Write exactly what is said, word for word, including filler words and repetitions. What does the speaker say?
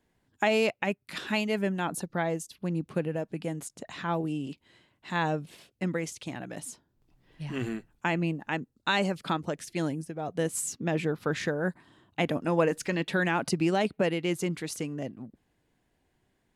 I I kind of am not surprised when you put it up against how we have embraced cannabis. Yeah. Mm-hmm. I mean, I'm I have complex feelings about this measure for sure. I don't know what it's going to turn out to be like, but it is interesting that